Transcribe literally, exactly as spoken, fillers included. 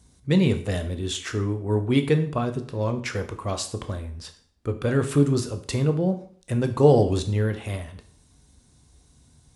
Many of them, it is true, were weakened by the long trip across the plains, but better food was obtainable and the goal was near at hand.